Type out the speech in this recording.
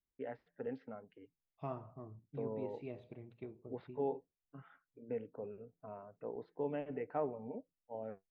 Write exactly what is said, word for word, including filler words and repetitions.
कि एस्पिरेंट्स नाम की। हाँ हाँ, तो यूपीएससी एस्पिरेंट के ऊपर थी। उसको बिल्कुल हाँ, तो उसको मैं देखा हुआ हूँ। और